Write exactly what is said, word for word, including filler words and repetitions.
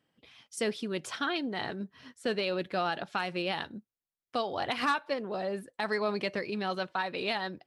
So he would time them so they would go out at five a.m. But what happened was everyone would get their emails at five a.m.